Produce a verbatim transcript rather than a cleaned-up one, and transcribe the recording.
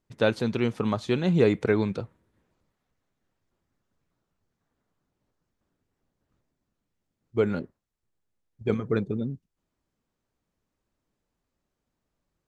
Está el centro de informaciones y ahí pregunta. Bueno, llame por internet.